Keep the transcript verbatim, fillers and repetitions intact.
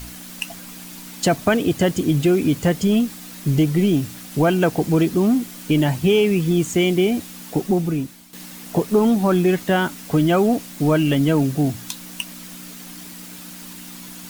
capanɗe tati e jowi e tati degree walla ko ɓuri ɗum ina heewi hiisende ko ɓuɓri ko ɗum hollirta ko nyawu walla nyawu ngu.